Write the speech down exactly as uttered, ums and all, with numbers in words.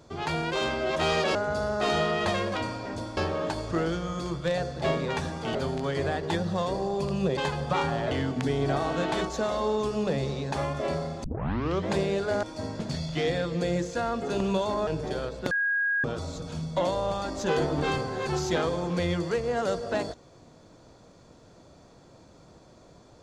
Prove it the way that you hold me, by you mean all that you told me. Prove me love, give me something more than just a promise or two. Show me real affection.